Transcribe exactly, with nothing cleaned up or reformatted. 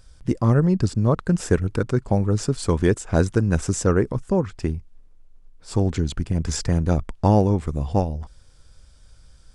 The army does not consider that the Congress of Soviets has the necessary authority. Soldiers began to stand up all over the hall.